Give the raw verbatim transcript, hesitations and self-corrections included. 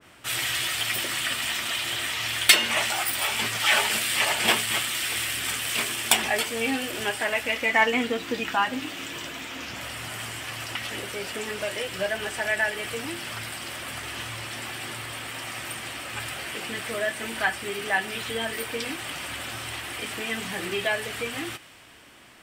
अब इसमें हम मसाला क्या क्या डाल रहे हैं दोस्तों दिखा रहे हैं। तो इसमें हम पहले गरम मसाला डाल देते हैं। इसमें थोड़ा सा हम काश्मीरी लाल मिर्च डाल देते हैं। इसमें हम हल्दी डाल देते हैं।